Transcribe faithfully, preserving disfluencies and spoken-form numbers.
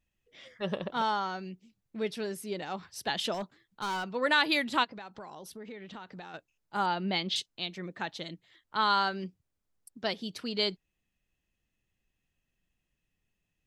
um, which was, you know, special. Um, but we're not here to talk about brawls. We're here to talk about uh, Mensch, Andrew McCutchen. Um, but he tweeted